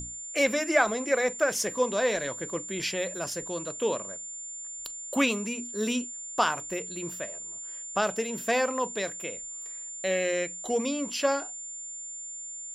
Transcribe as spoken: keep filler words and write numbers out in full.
e vediamo in diretta il secondo aereo che colpisce la seconda torre. Quindi lì parte l'inferno. Parte l'inferno perché eh, comincia